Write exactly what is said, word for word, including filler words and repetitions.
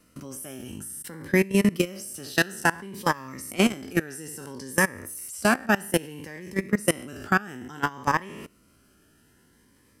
savings. From premium gifts to show-stopping flowers and irresistible desserts. Start by saving thirty-three percent with Prime on all body